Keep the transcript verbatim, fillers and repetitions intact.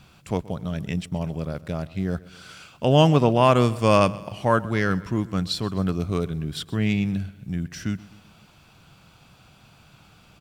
twelve point nine inch model that I've got here, along with a lot of uh, hardware improvements sort of under the hood, a new screen, new True